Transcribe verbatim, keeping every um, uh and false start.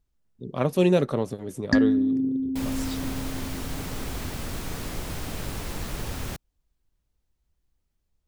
争いになる可能性も別にあるますし。